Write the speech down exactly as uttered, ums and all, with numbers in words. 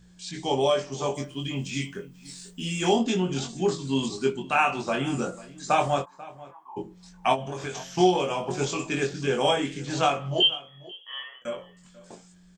psicológicos, ao que tudo indica. E ontem, no discurso dos deputados ainda, estavam a, a um professor, a um professor que teria sido herói, que desarmou